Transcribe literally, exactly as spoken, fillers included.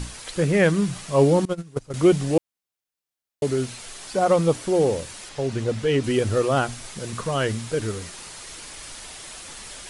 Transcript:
To him, a woman with a good woman shoulders sat on the floor, holding a baby in her lap and crying bitterly.